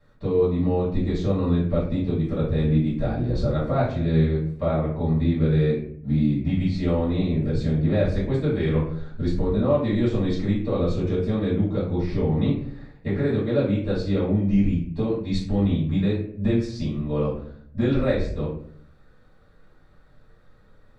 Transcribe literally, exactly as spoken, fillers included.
di molti che sono nel partito di Fratelli d'Italia. Sarà facile far convivere divisioni in versioni diverse. Questo è vero, risponde Nordio. Io sono iscritto all'associazione Luca Coscioni e credo che la vita sia un diritto disponibile del singolo. Del resto